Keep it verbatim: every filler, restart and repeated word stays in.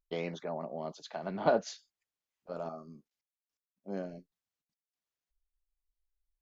games going at once. It's kind of nuts. But um, yeah,